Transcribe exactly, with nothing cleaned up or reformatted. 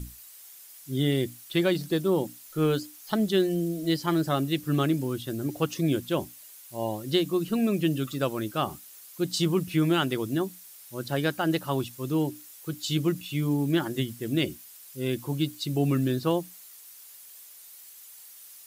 예, 제가 있을 때도 그 삼전에 사는 사람들이 불만이 무엇이었냐면 고충이었죠. 어, 이제 그 혁명전적지다 보니까 그 집을 비우면 안 되거든요. 어, 자기가 딴 데 가고 싶어도 그 집을 비우면 안 되기 때문에 예, 거기 집 머물면서